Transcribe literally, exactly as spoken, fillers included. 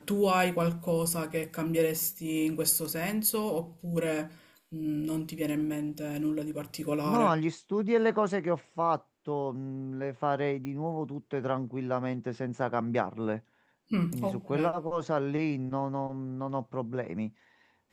Tu hai qualcosa che cambieresti in questo senso oppure mm, non ti viene in mente nulla di No, particolare? gli studi e le cose che ho fatto, mh, le farei di nuovo tutte tranquillamente senza cambiarle. Mm, Quindi su ok. quella cosa lì non ho, non ho problemi.